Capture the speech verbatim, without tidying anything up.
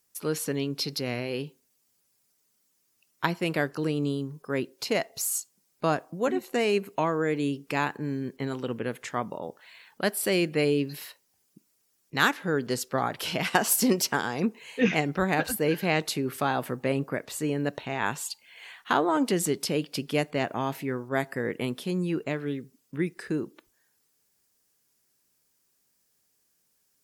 listening today, I think, are gleaning great tips. But what if they've already gotten in a little bit of trouble? Let's say they've not heard this broadcast in time, and perhaps they've had to file for bankruptcy in the past. How long does it take to get that off your record, and can you ever recoup?